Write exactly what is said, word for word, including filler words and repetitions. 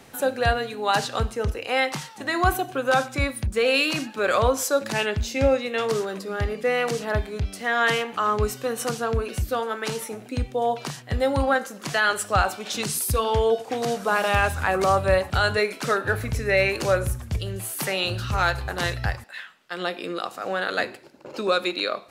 So glad that you watched until the end. Today was a productive day, but also kind of chill, you know. We went to an event, we had a good time, uh, we spent some time with some amazing people, and then we went to the dance class, which is so cool, badass. I love it. Uh, the choreography today was insane hot, and I, I I'm like in love. I want to like do a video.